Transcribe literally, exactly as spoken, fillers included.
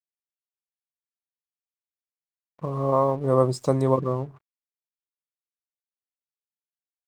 اه، بيبقى مستني بره اهو.